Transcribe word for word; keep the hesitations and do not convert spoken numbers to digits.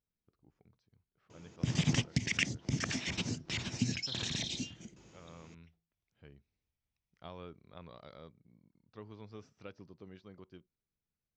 takú funkciu. A nechal som to tak. um, hej. Ale áno, a, a trochu som sa stratil toto myšlenko, tie